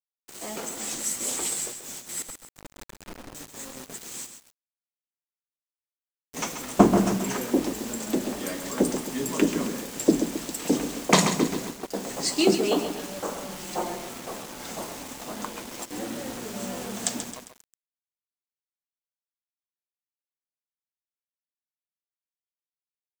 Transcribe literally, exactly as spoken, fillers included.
Excuse me.